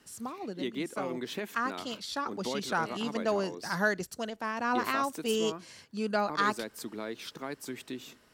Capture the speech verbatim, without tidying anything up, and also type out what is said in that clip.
smaller than Ihr me, geht so eurem Geschäft I nach can't shop what she shop. Even though it, I heard it's twenty-five dollar outfit, zwar, you know, aber I, ihr seid zugleich streitsüchtig